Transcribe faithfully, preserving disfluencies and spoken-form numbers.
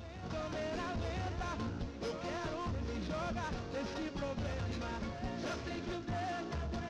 Eu quero me jogar nesse problema. Já sei que o Deus